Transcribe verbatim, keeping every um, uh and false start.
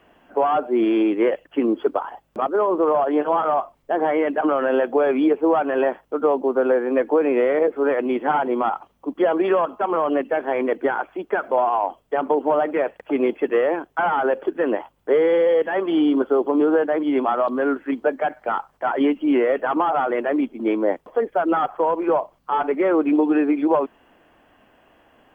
သွားစီတဲ့ချင်းဖြစ်ပါတယ်။ဘာဖြစ်လို့ဆိုတော့အရင်ကတော့တက်ခိုင်ရဲ့တမတော်နဲ့လည်းကွဲပြီးအစိုးရနဲ့လည်းတော်တော်ကိုယ်စားလှယ်တွေနဲ့ကွဲနေတယ်ဆိုတဲ့အနေအထားအနေမှာခုပြန်ပြီးတော့တမတော်နဲ့တက်ခိုင်နဲ့ပြန်အစီကပ်သွားအောင်ပြန်ပုံဖော်လိုက်တဲ့အခြေအနေဖြစ်တယ်။အဲ့ဒါလည်းဖြစ်တဲ့တယ်။ဘယ်တိုင်းပြည်မဆိုဖွံ့ဖြိုးဆဲတိုင်းပြည်တွေမှာတော့ military backup ကဒါအရေးကြီးတယ်။ဒါမှသာလည်းတိုင်းပြည်တည်ငြိမ်မယ်။စိတ်ဆန္ဒဆောပြီးတော့အာတကယ်ကိုဒီမိုကရေစီလူပေါ